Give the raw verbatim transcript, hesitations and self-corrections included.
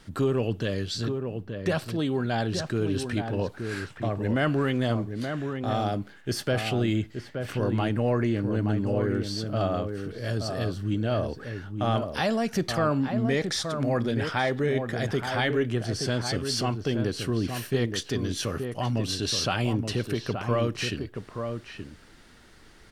good old days. The good old days. Definitely were not as good as people, as good as people uh, remembering them. Uh, remembering them, um, especially, um, especially for minority and for women minority lawyers, and women uh, lawyers as uh, as we know. As, as we know. Um, I like the term um, mixed like the term more than mixed, hybrid. More than I think hybrid, hybrid gives a sense of something that's really fixed and is sort of almost a scientific approach. And,